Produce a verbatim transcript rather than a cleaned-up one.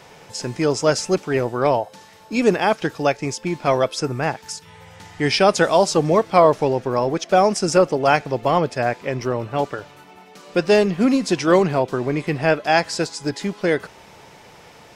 and feels less slippery overall, even after collecting speed power-ups to the max. Your shots are also more powerful overall, which balances out the lack of a bomb attack and drone helper. But then, who needs a drone helper when you can have access to the two-player